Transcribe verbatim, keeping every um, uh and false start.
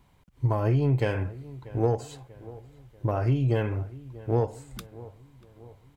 Mohegan Wolf, Mohegan Wolf.